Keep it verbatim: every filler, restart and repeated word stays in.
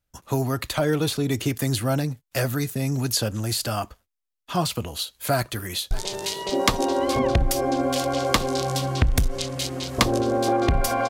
who work tirelessly to keep things running, everything would suddenly stop. Hospitals, factories.